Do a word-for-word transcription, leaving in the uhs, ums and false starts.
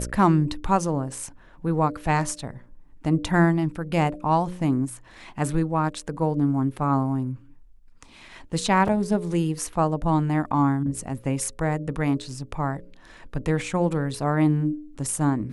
come to puzzle us, we walk faster, then turn and forget all things as we watch the golden one following. The shadows of leaves fall upon their arms as they spread the branches apart, but their shoulders are in the sun.